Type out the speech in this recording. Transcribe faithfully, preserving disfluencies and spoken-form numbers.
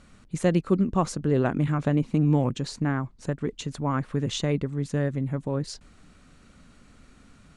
He said he couldn't possibly let me have anything more just now, said Richard's wife with a shade of reserve in her voice.